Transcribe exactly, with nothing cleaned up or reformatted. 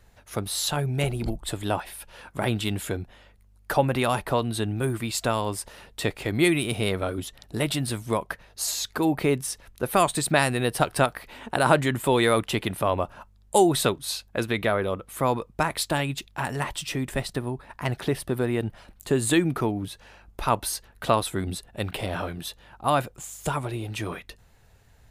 from so many walks of life, ranging from comedy icons and movie stars to community heroes, legends of rock, school kids, the fastest man in a tuk-tuk, and a one hundred four year old chicken farmer. All sorts has been going on, from backstage at Latitude Festival and Cliffs Pavilion to Zoom calls, pubs, classrooms and care homes. I've thoroughly enjoyed